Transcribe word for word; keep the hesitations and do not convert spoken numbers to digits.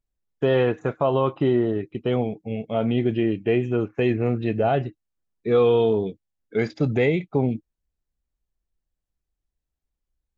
Você você falou que, que tem um, um amigo de desde os seis anos de idade. Eu, eu estudei com.